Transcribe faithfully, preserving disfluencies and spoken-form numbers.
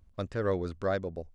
Montero was bribable.